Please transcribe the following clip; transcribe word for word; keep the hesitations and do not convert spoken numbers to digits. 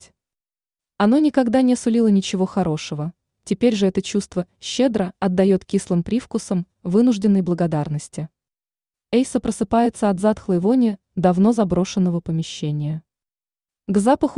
есть. Оно никогда не сулило ничего хорошего, теперь же это чувство щедро отдает кислым привкусом вынужденной благодарности. Эйса просыпается от затхлой вони давно заброшенного помещения. К запаху